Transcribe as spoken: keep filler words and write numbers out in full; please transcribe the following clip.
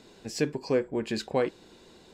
a simple click which is quite